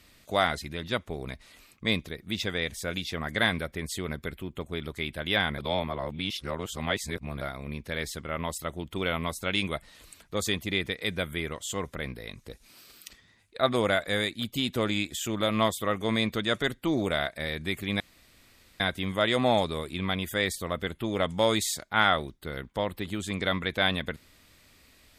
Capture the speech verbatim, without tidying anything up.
quasi del Giappone, mentre viceversa lì c'è una grande attenzione per tutto quello che è italiano, un interesse per la nostra cultura e la nostra lingua, lo sentirete, è davvero sorprendente. Allora, eh, i titoli sul nostro argomento di apertura, eh, declinati in vario modo, il manifesto, l'apertura, Boys Out, porte chiuse in Gran Bretagna per